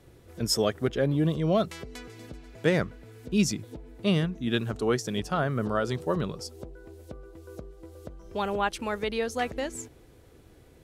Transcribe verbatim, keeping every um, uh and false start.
and select which end unit you want. Bam! Easy. And you didn't have to waste any time memorizing formulas. Want to watch more videos like this?